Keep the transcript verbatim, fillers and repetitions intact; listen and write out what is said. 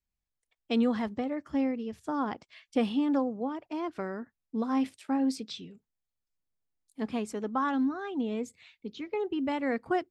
And you'll have better clarity of thought to handle whatever life throws at you. Okay, so the bottom line is that you're going to be better equipped